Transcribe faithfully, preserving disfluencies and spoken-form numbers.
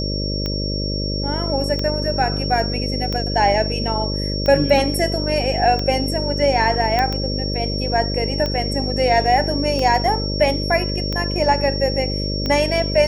हाँ, हो सकता है मुझे बाकी बाद में किसी ने बताया भी ना हो। पर पेन से तुम्हें पेन से मुझे याद आया, अभी तुमने पेन की बात करी तो पेन से मुझे याद आया, तुम्हें याद है हम पेन फाइट कितना खेला करते थे। नए नए पेन